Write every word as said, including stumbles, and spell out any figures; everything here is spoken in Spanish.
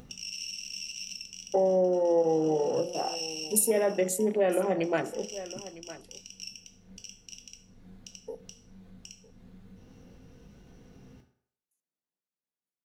O, o sea, quisieras decirle a los animales. A los animales.